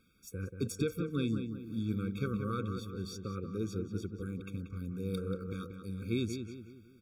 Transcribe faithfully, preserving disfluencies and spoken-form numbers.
It's definitely, you know, Kevin Rogers has started, there's a, there's a brand campaign there about, you know, he's,